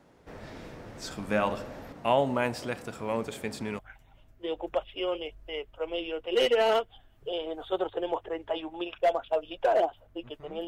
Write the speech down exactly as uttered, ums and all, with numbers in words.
Het is geweldig. Al mijn slechte gewoontes vindt ze nu nog. De ocupación este, promedio hotelera. Eh, nosotros tenemos treinta y un mil camas habilitadas, así que teniendo